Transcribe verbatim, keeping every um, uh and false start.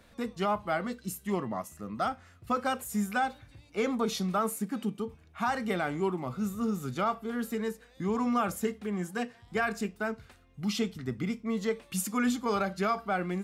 net cevap vermek istiyorum aslında. Fakat sizler en başından sıkı tutup her gelen yoruma hızlı hızlı cevap verirseniz yorumlar sekmenizde gerçekten bu şekilde birikmeyecek. Psikolojik olarak cevap vermeniz